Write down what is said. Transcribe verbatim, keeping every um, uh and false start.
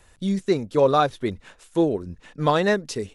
You think your life's been full and mine empty.